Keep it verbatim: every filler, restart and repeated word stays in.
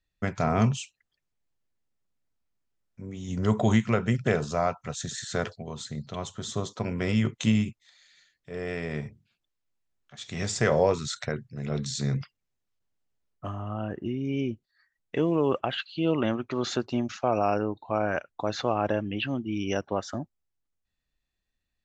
cinquenta anos e meu currículo é bem pesado, para ser sincero com você. Então as pessoas estão meio que, é, acho que receosas, quer- melhor dizendo. Ah, e eu acho que eu lembro que você tinha me falado qual é, qual é a sua área mesmo de atuação.